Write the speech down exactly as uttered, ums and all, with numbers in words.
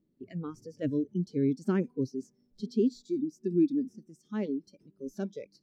and master's level interior design courses to teach students the rudiments of this highly technical subject.